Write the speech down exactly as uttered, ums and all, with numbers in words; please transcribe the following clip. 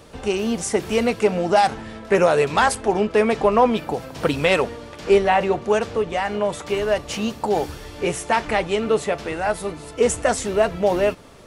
que ir, se tiene que mudar, pero además por un tema económico. Primero, el aeropuerto ya nos queda chico, está cayéndose a pedazos, esta ciudad moderna